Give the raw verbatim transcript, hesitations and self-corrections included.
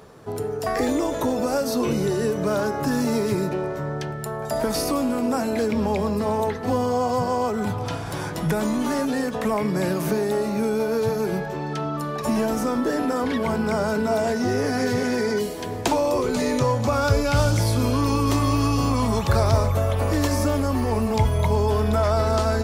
Personne n'a les monopoles d'annuler les plans merveilleux. Yazambe na mwana na ye Polilo baya suka izana monoko na